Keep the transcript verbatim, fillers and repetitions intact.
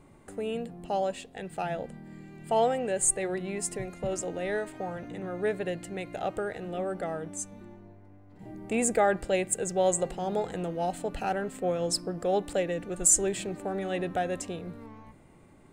cleaned, polished, and filed. Following this, they were used to enclose a layer of horn and were riveted to make the upper and lower guards. These guard plates, as well as the pommel and the waffle pattern foils, were gold-plated with a solution formulated by the team.